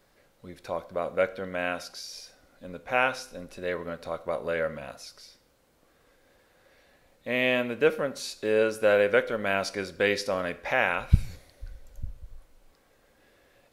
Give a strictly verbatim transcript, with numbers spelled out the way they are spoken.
We've talked about vector masks in the past, and today we're going to talk about layer masks. And the difference is that a vector mask is based on a path,